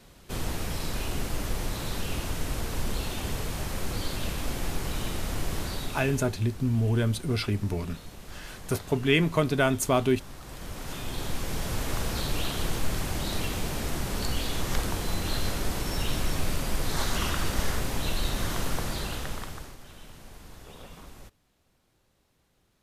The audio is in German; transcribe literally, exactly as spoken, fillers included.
allen Satellitenmodems überschrieben wurden. Das Problem konnte dann zwar durch